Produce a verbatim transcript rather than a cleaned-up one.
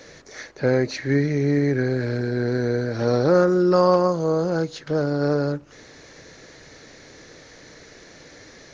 تکبیر الله اکبر.